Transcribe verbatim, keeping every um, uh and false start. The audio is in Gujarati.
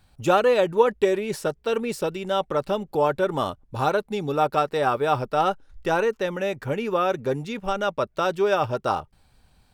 જ્યારે એડવર્ડ ટેરી સત્તરમી સદીના પ્રથમ ક્વાર્ટરમાં ભારતની મુલાકાતે આવ્યા હતા, ત્યારે તેમણે ઘણીવાર ગંજીફાના પત્તા જોયા હતા.